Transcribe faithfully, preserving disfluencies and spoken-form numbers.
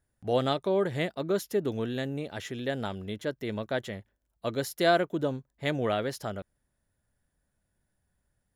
बोनाकौड हें अगस्त्य दोंगुल्ल्यांनी आशिल्ल्या नामनेच्या तेमकाचें, अगस्त्यारकूदम हें मुळावें स्थानक.